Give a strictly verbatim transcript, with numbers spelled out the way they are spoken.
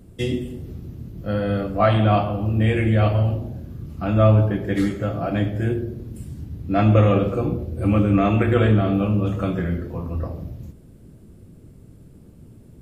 வாயிலாகவும் நேரடியாகவும் அனுதாபத்தை தெரிவித்த அனைத்து நண்பர்களுக்கும் எமது நன்றிகளை நாங்கள் முதற்கம் தெரிவித்துக் கொள்கின்றோம்.